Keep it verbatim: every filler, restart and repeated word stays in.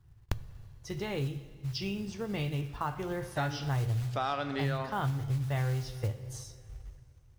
Today, jeans remain a popular fashion item Fahren wir. and come in various fits.